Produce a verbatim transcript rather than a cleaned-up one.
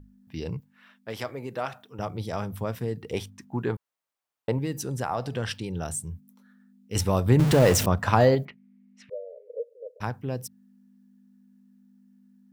Weil ich habe mir gedacht und habe mich auch im Vorfeld echt gut informiert, wenn wir jetzt unser Auto da stehen lassen. Es war Winter, es war kalt, es war ein offener Parkplatz.